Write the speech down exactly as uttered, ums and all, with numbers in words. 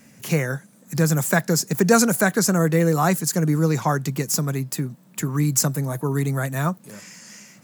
care. It doesn't affect us. If it doesn't affect us in our daily life, it's going to be really hard to get somebody to to read something like we're reading right now. Yeah.